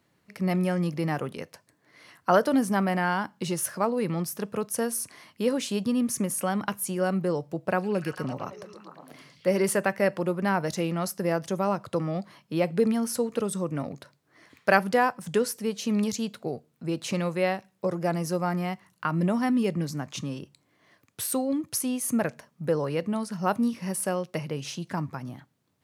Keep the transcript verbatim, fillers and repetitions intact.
neměl nikdy narodit. Ale to neznamená, že schvaluji Monster proces, jehož jediným smyslem a cílem bylo popravu legitimovat. Tehdy se také podobná veřejnost vyjadřovala k tomu, jak by měl soud rozhodnout. Pravda v dost větším měřítku, většinově, organizovaně a mnohem jednoznačněji. Psům psí smrt bylo jedno z hlavních hesel tehdejší kampaně.